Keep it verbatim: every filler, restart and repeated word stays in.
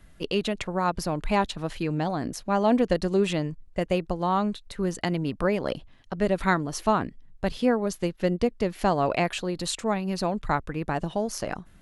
the agent to rob his own patch of a few melons, while under the delusion that they belonged to his enemy Brayley. A bit of harmless fun. But here was the vindictive fellow actually destroying his own property by the wholesale.